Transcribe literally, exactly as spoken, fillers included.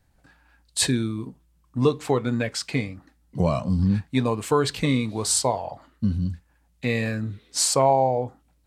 to look for the next king. Wow. Mm-hmm. You know, the first king was Saul. Mm-hmm. And Saul